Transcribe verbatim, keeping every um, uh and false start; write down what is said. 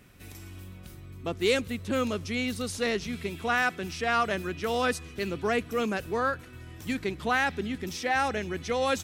But the empty tomb of Jesus says you can clap and shout and rejoice in the break room at work. You can clap and you can shout and rejoice